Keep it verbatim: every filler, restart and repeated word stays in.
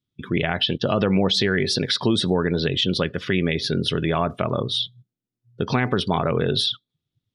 reaction to other more serious and exclusive organizations like the Freemasons or the Odd Fellows. The Clampers' motto is,